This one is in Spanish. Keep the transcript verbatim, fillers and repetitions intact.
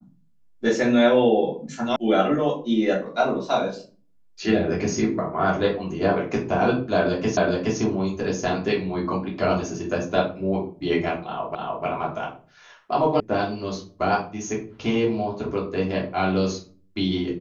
de ese nuevo, esa nueva jugarlo y derrotarlo, ¿sabes? Sí, la verdad que sí, vamos a darle un día a ver qué tal. La verdad que, la verdad que sí, muy interesante, muy complicado, necesita estar muy bien armado para, para matar. Vamos con tal nos va, dice qué monstruo protege a los